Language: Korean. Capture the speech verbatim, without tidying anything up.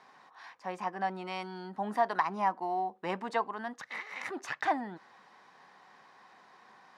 저희 작은 언니는 봉사도 많이 하고 외부적으로는 참 착한